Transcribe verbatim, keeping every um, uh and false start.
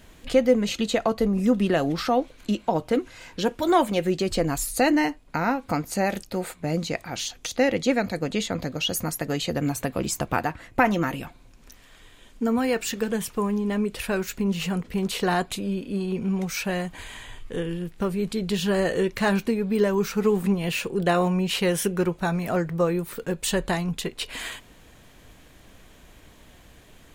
Kiedy myślicie o tym jubileuszu i o tym, że ponownie wyjdziecie na scenę, a koncertów będzie aż cztery, dziewiątego, dziesiątego, szesnastego i siedemnastego listopada. Pani Mario. No moja przygoda z Połoninami trwa już pięćdziesiąt pięć lat i, i muszę y, powiedzieć, że każdy jubileusz również udało mi się z grupami oldboyów przetańczyć.